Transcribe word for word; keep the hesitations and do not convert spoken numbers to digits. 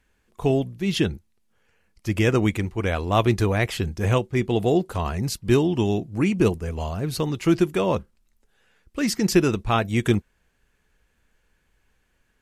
called Vision. Together we can put our love into action to help people of all kinds build or rebuild their lives on the truth of God. Please consider the part you can